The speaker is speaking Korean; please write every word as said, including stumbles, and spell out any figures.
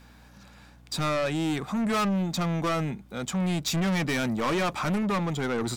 자, 이 황교안 장관 총리 지명에 대한 여야 반응도 한번 저희가 여기서